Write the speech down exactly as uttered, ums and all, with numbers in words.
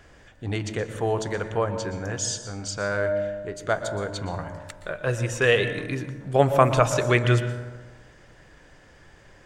You need to get four to get a point in this, and so it's back to work tomorrow. As you say, one fantastic win does